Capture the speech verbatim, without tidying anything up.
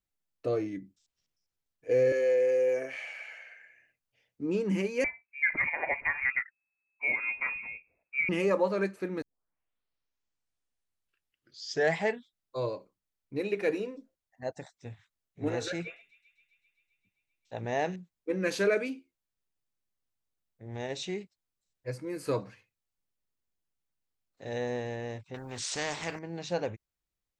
طيب آآ مين هي مين هي بطلة فيلم الساحر. آه، نيللي كريم، هتختار. منى ماشي. زكي، تمام. منة شلبي، ماشي. ياسمين صبري. آه فيلم الساحر منة شلبي.